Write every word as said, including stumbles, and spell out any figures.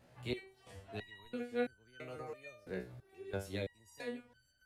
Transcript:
que desde que el gobierno reunió, desde hacía quince años,